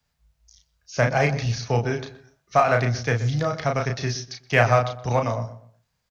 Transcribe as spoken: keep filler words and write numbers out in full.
Sein eigentliches Vorbild war allerdings der Wiener Kabarettist Gerhard Bronner.